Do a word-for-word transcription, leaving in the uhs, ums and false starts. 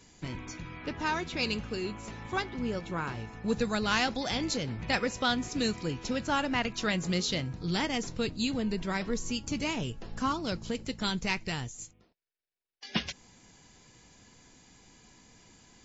The powertrain includes front-wheel drive with a reliable engine that responds smoothly to its automatic transmission. Let us put you in the driver's seat today. Call or click to contact us.